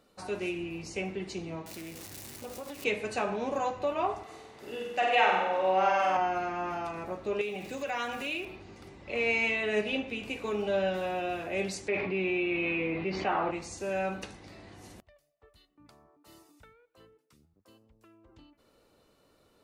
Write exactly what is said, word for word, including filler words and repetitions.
dei semplici gnocchi. Dopodiché facciamo un rotolo, tagliamo a rotolini più grandi e riempiti con uh, il speck di, di Sauris.